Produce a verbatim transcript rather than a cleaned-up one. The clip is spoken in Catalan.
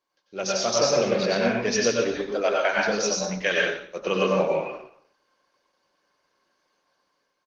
L'espasa flamejant és l'atribut de l'arcàngel Sant Miquel, patró del poble.